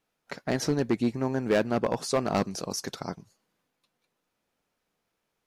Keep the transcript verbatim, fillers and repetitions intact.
Einzelne Begegnungen werden aber auch sonnabends ausgetragen.